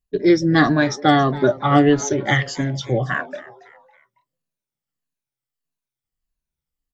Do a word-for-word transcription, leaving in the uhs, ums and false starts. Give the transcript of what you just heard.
It is not my style, but obviously accidents will happen.